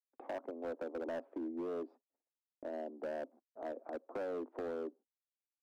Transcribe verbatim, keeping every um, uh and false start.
talking with over the last few years. And uh, I, I pray for